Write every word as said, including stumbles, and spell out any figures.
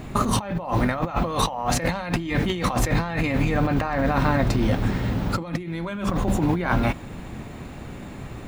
ก็คอยบอกนะว่าแบบเออขอเซตห้านาทีอะพี่ขอเซตห้านาทีพี่แล้วมันได้เวลาห้านาทีอะคือบางทีนี้เว้ยเป็นคนควบคุมทุกอย่างไง